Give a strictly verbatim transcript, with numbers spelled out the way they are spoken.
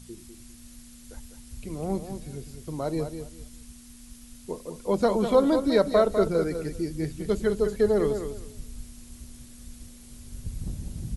Es que no, son varias. O, o sea, usualmente y aparte, o sea, de que si disfruto ciertos géneros,